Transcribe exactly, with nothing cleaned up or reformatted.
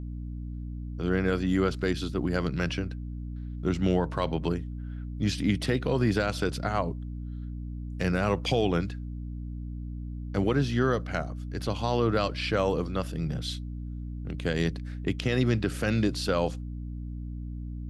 Are there any other U S bases that we haven't mentioned? There's more, probably. You, you take all these assets out and out of Poland, and what does Europe have? It's a hollowed out shell of nothingness. Okay, it, it can't even defend itself